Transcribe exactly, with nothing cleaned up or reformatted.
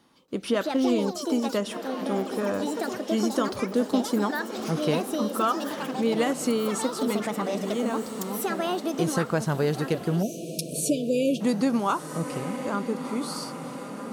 Et puis après, j'ai une petite hésitation. Donc, euh, j'hésite entre deux continents. Ok. Encore. Mais là, c'est cette semaine, je crois. C'est un voyage de deux mois. Et c'est quoi? C'est un voyage de quelques mois? C'est un voyage de deux mois. Ok. Un peu plus.